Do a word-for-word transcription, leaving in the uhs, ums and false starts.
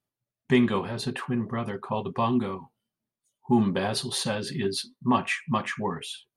Bingo has a twin brother called Bongo, whom Basil says is much, much worse.